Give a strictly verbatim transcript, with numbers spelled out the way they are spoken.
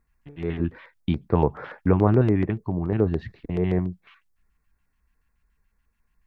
él y todo. Lo malo de vivir en comuneros es que